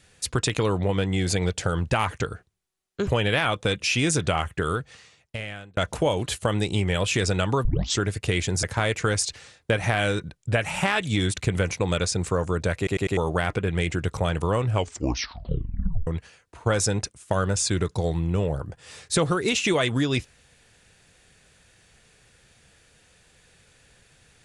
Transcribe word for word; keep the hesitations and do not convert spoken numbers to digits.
this particular woman using the term doctor mm-hmm. pointed out that she is a doctor. And a quote from the email, she has a number of certifications, psychiatrist that had that had used conventional medicine for over a decade for a rapid and major decline of her own health force, present pharmaceutical norm. So her issue, I really